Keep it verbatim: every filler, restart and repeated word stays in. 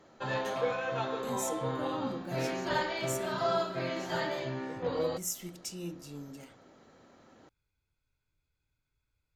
Ensibuko y'omugaso esangibwa mu disitulikiti y'e Jinja.